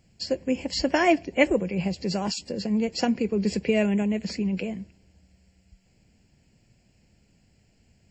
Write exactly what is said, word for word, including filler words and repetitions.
That we have survived. Everybody has disasters, and yet some people disappear and are never seen again.